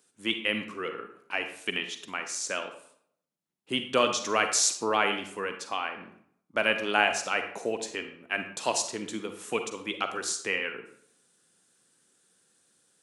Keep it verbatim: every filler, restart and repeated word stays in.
The Emperor, I finished myself. He dodged right spryly for a time, but at last I caught him and tossed him to the foot of the upper stair.